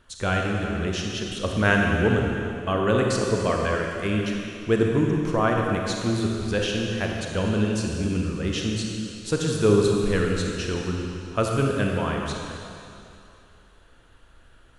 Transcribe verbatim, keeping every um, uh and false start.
guiding the relationships of man and woman, are relics of a barbaric age where the brutal pride of an exclusive possession had its dominance in human relations, such as those of parents and children, husband and wives,